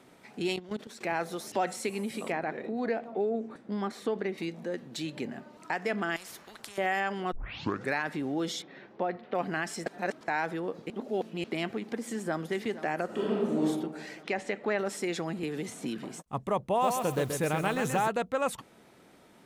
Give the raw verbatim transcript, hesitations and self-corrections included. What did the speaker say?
E, em muitos casos, pode significar a cura ou uma sobrevida digna. Ademais, o que é uma dor grave hoje pode tornar-se tratável no corpo e tempo e precisamos evitar a todo custo que as sequelas sejam irreversíveis. A proposta deve ser analisada pelas